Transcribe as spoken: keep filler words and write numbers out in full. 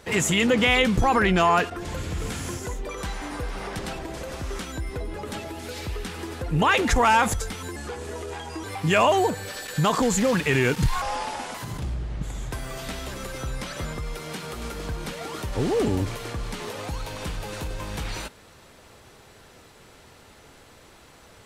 Is he in the game? Probably not. Minecraft? Yo? Knuckles, you're an idiot. Ooh.